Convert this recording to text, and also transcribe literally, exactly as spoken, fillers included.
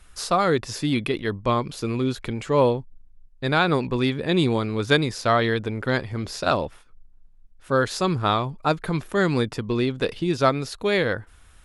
Sorry to see you get your bumps and lose control, and I don't believe anyone was any sorrier than Grant himself, for somehow I've come firmly to believe that he's on the square.